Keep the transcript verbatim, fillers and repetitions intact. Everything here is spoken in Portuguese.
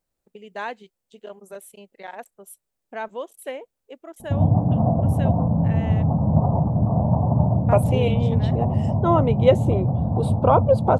habilidade, digamos assim, entre aspas, para você e para o seu, pro seu é, paciente, paciente, né? né? Não, amiga, e assim, os próprios pacientes